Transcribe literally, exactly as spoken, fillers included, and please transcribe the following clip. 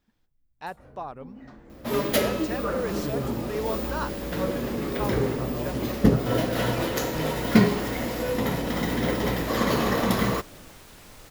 At bottom, the temper is certainly will not.